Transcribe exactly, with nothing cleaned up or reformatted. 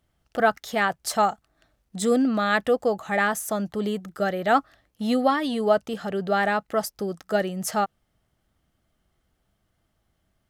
प्रख्यात छ, जुन माटोको घडा सन्तुलित गरेर युवा युवतीहरूद्वारा प्रस्तुत गरिन्छ।